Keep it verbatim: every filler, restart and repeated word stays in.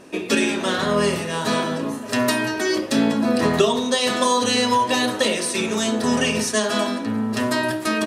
Primavera, ¿dónde podré evocarte si no en tu risa?